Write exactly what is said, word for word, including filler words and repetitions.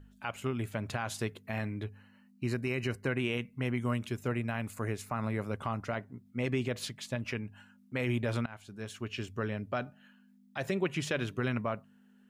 absolutely fantastic. And he's at the age of thirty-eight, maybe going to thirty-nine for his final year of the contract. Maybe he gets extension. Maybe he doesn't after this, which is brilliant. But I think what you said is brilliant about